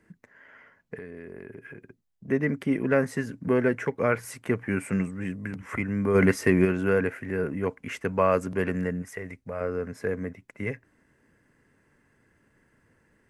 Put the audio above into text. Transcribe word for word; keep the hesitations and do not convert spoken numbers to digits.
Ee, Dedim ki ulan siz böyle çok artistik yapıyorsunuz. Biz, biz bu filmi böyle seviyoruz. Böyle film yok işte bazı bölümlerini sevdik bazılarını sevmedik diye.